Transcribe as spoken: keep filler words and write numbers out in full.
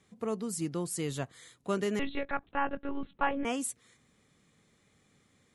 produzido, ou seja, quando a energia captada pelos painéis